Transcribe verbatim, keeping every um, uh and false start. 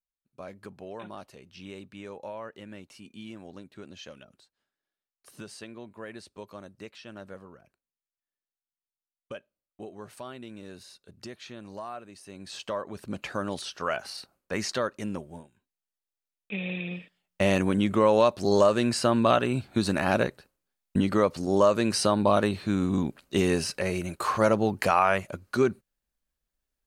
by Gabor Mate, G A B O R M A T E, and we'll link to it in the show notes. It's the single greatest book on addiction I've ever read. But what we're finding is addiction, a lot of these things start with maternal stress. They start in the womb. Mm. And when you grow up loving somebody who's an addict, when you grow up loving somebody who is a, an incredible guy, a good